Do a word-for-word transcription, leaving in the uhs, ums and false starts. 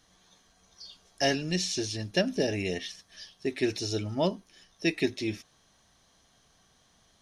Allen-is ttezzint am teryact, tikkelt zelmeḍ, tikkelt yeffud.